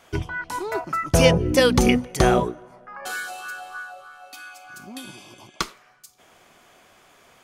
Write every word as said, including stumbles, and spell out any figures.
Tiptoe, tiptoe.